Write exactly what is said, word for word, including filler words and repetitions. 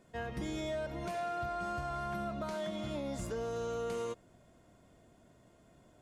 biết ngỡ bây giờ